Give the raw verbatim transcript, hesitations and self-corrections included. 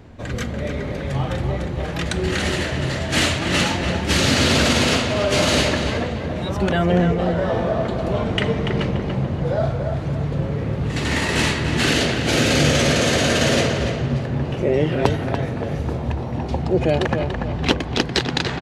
Let's go down there. Down there. Okay. Okay. Okay.